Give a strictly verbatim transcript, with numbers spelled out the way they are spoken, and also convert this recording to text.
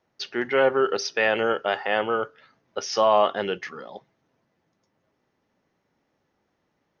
screwdriver, a spanner, a hammer, a saw, and a drill.